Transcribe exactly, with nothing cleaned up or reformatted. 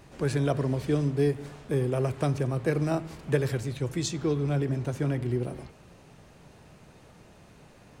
Pues en la promoción de eh, la lactancia materna, del ejercicio físico, de una alimentación equilibrada.